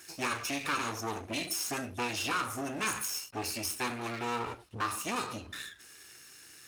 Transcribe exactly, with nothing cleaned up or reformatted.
Iar cei care au vorbit sunt deja vânați de sistemul mafiotic.